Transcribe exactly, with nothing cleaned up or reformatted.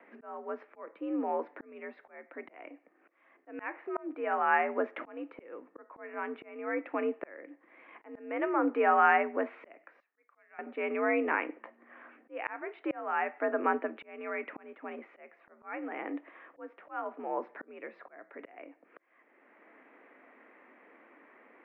was fourteen moles per meter squared per day. The maximum D L I was twenty-two, recorded on January twenty-third, and the minimum D L I was six, recorded on January ninth. The average D L I for the month of January twenty twenty-six for Vineland was twelve moles per meter squared per day.